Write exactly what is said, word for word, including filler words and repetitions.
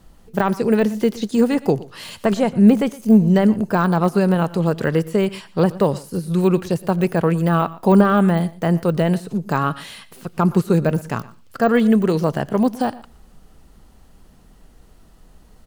v rámci univerzity třetího věku. Takže my teď s tím dnem U K navazujeme na tuhle tradici. Letos z důvodu přestavby Karolína konáme tento den z U K v kampusu Hybernská. V Karolínu budou zlaté promoce